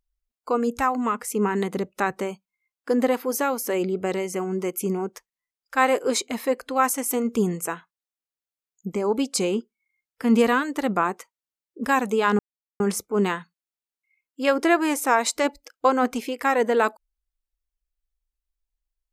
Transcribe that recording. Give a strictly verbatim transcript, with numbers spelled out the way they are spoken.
comitau maxima nedreptate când refuzau să elibereze un deținut care își efectuase sentința. De obicei, când era întrebat, gardianul spunea: „Eu trebuie să aștept o notificare de la